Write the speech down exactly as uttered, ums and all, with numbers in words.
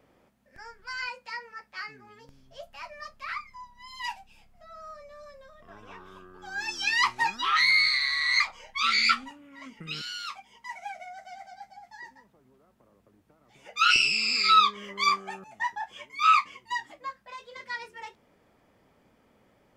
Papá, estás matándome. Estás matándome. No, no, no, no, ya. No, ya. No, por aquí no cabes, por aquí.